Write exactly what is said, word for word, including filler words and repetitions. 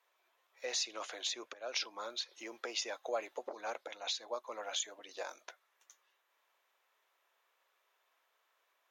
És inofensiu per als humans i un peix d'aquari popular per la seva coloració brillant.